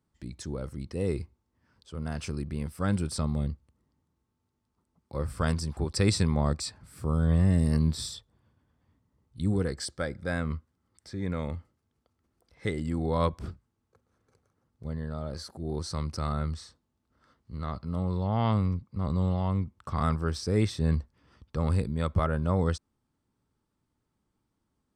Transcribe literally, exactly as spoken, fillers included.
speak to every day. So naturally being friends with someone, or friends in quotation marks, friends, you would expect them to, you know, hit you up when you're not at school sometimes. Not no long, not no long conversation. Don't hit me up out of nowhere.